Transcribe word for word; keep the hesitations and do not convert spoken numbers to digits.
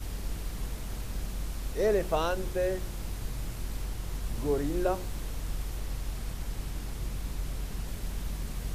elefante, gorilla,